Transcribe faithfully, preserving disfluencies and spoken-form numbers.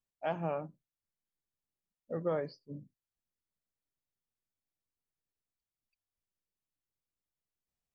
Aham, eu gosto.